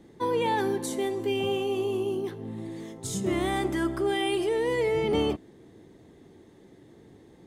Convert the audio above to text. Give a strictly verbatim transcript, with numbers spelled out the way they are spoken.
有权柄，全都归于你。